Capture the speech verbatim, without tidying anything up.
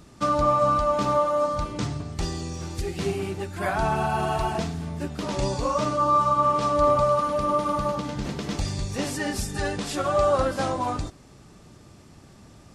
To heed the cry, the call. This is the chores I want.